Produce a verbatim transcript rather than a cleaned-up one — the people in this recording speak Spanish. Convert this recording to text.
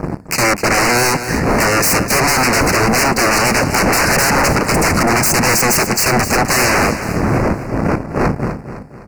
que por ahí eh, se toman el atrevimiento de ir a trabajar, porque está como una serie de ciencia ficción bastante